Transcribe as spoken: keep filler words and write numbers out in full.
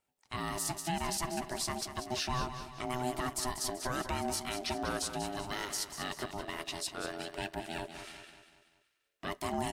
Uh, sixty to seventy percent of the show, and then we got uh, some Fairbanks and Jim Barris doing the last uh, couple of matches early pay-per-view. But then we